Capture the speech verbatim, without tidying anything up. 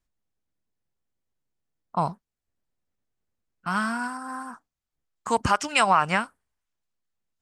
어. 아, 그거 바둑 영화 아니야?